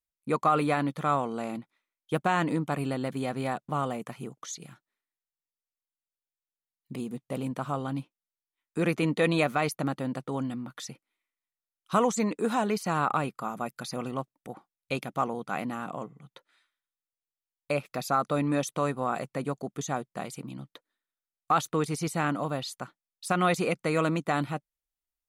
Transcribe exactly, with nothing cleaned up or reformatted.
joka oli jäänyt raolleen, ja pään ympärille leviäviä vaaleita hiuksia. Viivyttelin tahallani. Yritin töniä väistämätöntä tuonnemmaksi. Halusin yhä lisää aikaa, vaikka se oli loppu, eikä paluuta enää ollut. Ehkä saatoin myös toivoa, että joku pysäyttäisi minut. Astuisi sisään ovesta, sanoisi, ettei ole mitään hät...